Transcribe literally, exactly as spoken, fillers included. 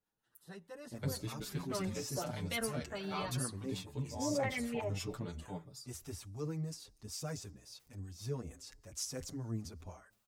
Östlich befindet sich ist eine Is this willingness, decisiveness, and resilience that sets Marines apart.